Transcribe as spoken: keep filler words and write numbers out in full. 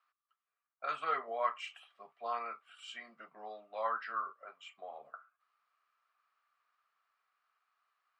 As I watched, the planet seemed to grow larger and smaller.